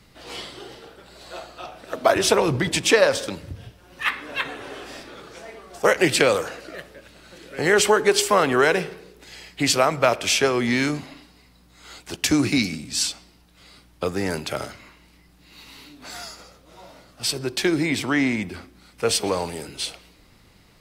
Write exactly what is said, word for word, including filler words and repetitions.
Everybody just sit over there, beat your chest and threaten each other. And here's where it gets fun. You ready? He said, I'm about to show you the two he's of the end time. I said, the two he's, read Thessalonians.